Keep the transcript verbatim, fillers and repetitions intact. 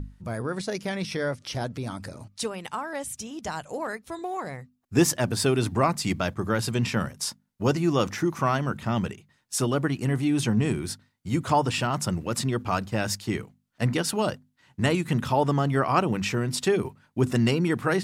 by Riverside County Sheriff Chad Bianco. Join R S D dot org for more. This episode is brought to you by Progressive Insurance. Whether you love true crime or comedy, celebrity interviews or news, you call the shots on what's in your podcast queue. And guess what? Now you can call them on your auto insurance too with the Name Your Price